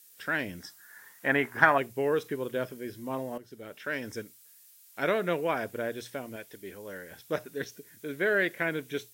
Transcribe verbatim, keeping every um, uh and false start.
trains. And he kind of like bores people to death with these monologues about trains. And I don't know why, but I just found that to be hilarious. But there's, there's very kind of just